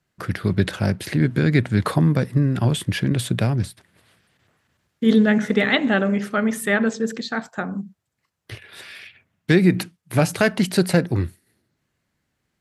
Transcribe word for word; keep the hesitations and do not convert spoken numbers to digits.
Kultur betreibst. Liebe Birgit, willkommen bei Innen Außen. Schön, dass du da bist. Vielen Dank für die Einladung. Ich freue mich sehr, dass wir es geschafft haben. Birgit, was treibt dich zurzeit um?